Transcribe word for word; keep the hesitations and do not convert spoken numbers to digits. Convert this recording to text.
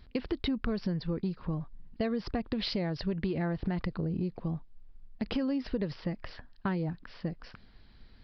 If the two persons were equal, their respective shares would be arithmetically equal. Achilles would have six, Ajax six.